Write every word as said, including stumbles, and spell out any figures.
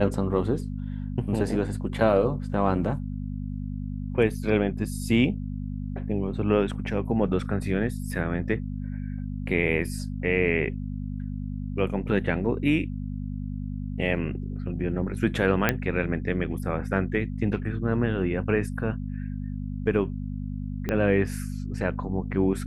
Guns N' Roses. No sé si lo Ujú. has escuchado, esta banda. Pues realmente sí. Tengo solo escuchado como dos canciones, sinceramente, que es eh, Welcome to the Jungle y em, se me olvidó el nombre, Sweet Child O' Mine, que realmente me gusta bastante. Siento que es una melodía fresca, pero a la vez, o sea, como que busca